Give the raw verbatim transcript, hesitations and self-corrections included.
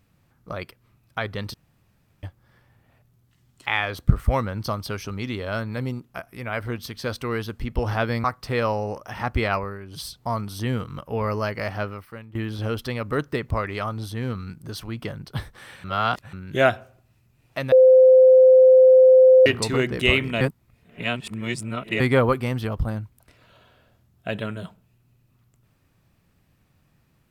like identity as performance on social media. And I mean, you know, I've heard success stories of people having cocktail happy hours on Zoom, or like I have a friend who's hosting a birthday party on Zoom this weekend. uh, yeah. And that to a game party. night. Yeah, not, yeah. There you go. What games are y'all playing? I don't know.